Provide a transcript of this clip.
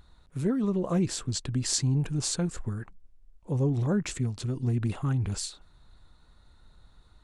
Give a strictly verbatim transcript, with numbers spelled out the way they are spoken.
Very little ice was to be seen to the southward, although large fields of it lay behind us.